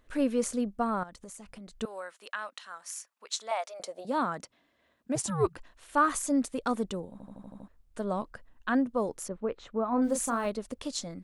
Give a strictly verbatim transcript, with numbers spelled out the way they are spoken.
previously barred the second door of the outhouse, which led into the yard. Mister Rook fastened the other door, the lock and bolts of which were on the side of the kitchen.